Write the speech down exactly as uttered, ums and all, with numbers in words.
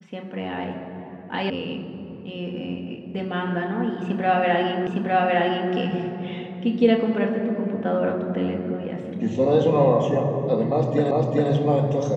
Siempre hay, hay eh, eh, demanda, ¿no? Y siempre va a haber alguien, siempre va a haber alguien que, que quiera comprarte tu computadora o tu teléfono y así. Y Zora es una oración. Además, tiene, además tienes una ventaja.